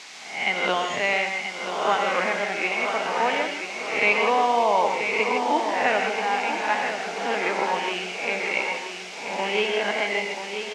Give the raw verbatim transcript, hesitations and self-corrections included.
Entonces, cuando por ejemplo me piden mi portafolio, tengo, tengo un book, pero que está en clase, entonces lo envío como link, un link en la